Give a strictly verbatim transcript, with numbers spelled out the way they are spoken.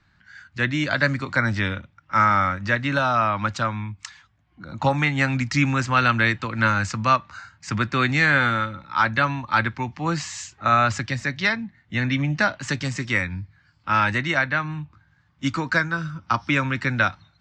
Jadi Adam ikutkan aja. Ah, jadilah macam komen yang diterima semalam dari Tok Nas. Sebab sebetulnya Adam ada propose uh, sekian-sekian, yang diminta sekian-sekian. Ah, jadi Adam ikutkanlah apa yang mereka nak.